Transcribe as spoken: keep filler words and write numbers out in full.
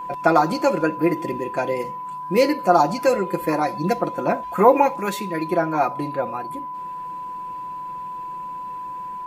தல அஜித் அவர்கள் வீடு திரும்பியிருக்காரு. மேலும் தல அஜித் அவர்களுக்கு ஃபேரா இந்த படத்துல குரோமா குரோஷி நடிக்கிறாங்க அப்படின்ற மாதிரியும்